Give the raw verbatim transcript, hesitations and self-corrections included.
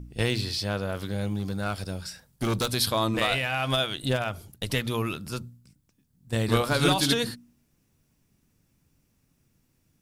Jezus, ja, daar heb ik helemaal niet bij nagedacht. Ik bedoel, dat is gewoon... Nee, waar... ja, maar ja, ik denk door dat... Nee, dat is lastig. Natuurlijk...